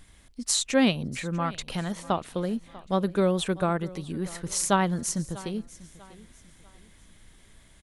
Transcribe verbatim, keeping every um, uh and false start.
"It's strange," remarked Kenneth thoughtfully, while the girls regarded the youth with silent sympathy.